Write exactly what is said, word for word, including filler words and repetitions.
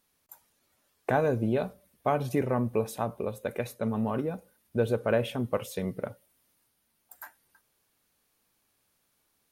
Cada dia, parts irreemplaçables d'aquesta memòria desapareixen per sempre.